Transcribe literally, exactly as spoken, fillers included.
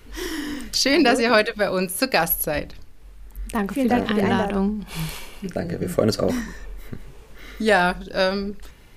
Schön, dass ihr heute bei uns zu Gast seid. Danke für die Einladung. Danke, wir freuen uns auch. Ja, ähm,